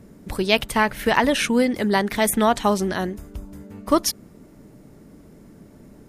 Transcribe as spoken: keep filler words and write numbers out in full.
Projekttag für alle Schulen im Landkreis Nordhausen an. Kurz